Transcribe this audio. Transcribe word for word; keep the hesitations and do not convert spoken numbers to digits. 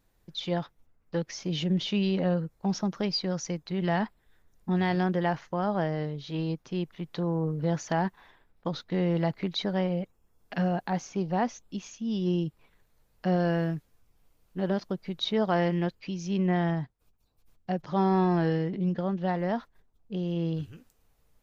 c'est sûr. Donc, si je me suis euh, concentrée sur ces deux-là en allant de la foire, euh, j'ai été plutôt vers ça parce que la culture est euh, assez vaste ici et euh, dans notre culture, euh, notre cuisine euh, euh, prend euh, une grande valeur et Mhm.